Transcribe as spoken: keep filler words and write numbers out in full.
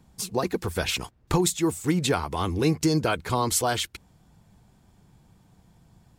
like a professional. Post your free job on linkedin dot com slash